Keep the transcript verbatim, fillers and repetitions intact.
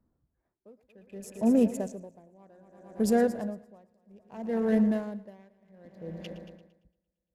Both churches, only accessible by water, preserve and reflect the Adirondack heritage.